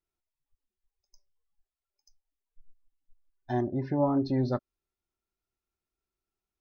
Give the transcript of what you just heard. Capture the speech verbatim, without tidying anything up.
And if you want to use a